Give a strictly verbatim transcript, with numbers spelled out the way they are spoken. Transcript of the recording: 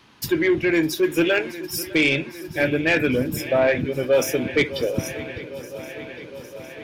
Distributed in Switzerland, Spain and the Netherlands by Universal Pictures.